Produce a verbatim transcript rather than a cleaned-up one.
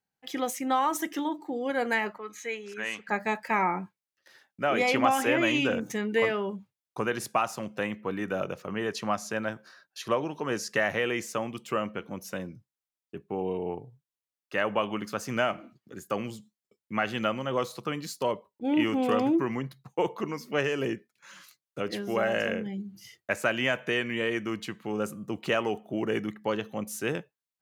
aquilo assim, nossa, que loucura, né, acontecer isso, Sim. kkk. Não, e, e tinha uma cena aí, ainda, entendeu? Quando, quando eles passam um tempo ali da, da família, tinha uma cena, acho que logo no começo, que é a reeleição do Trump acontecendo. Tipo, que é o bagulho que você fala assim, não, eles estão imaginando um negócio totalmente distópico. Uhum. E o Trump, por muito pouco, não foi reeleito. Então, tipo, Exatamente. é essa linha tênue aí do tipo, do que é loucura e do que pode acontecer,